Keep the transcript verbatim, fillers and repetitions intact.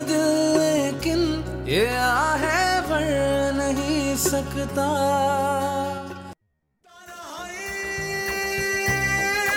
लेकिन ये आहे भर नहीं सकता।